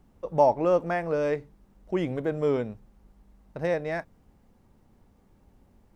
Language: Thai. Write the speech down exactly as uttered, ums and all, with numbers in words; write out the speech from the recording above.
บอกเลิกแม่งเลยผู้หญิงไม่เป็นหมื่นประเทศเนี้ย